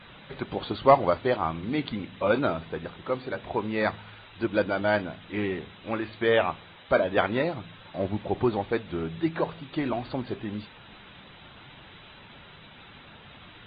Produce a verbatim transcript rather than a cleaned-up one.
Pour ce soir, on va faire un making on, c'est-à-dire que comme c'est la première de Blablaman et on l'espère pas la dernière, on vous propose en fait de décortiquer l'ensemble de cette émission.